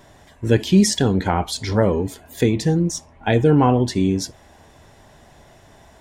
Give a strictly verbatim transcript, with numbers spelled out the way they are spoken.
The Keystone Cops drove Phaetons, either Model Ts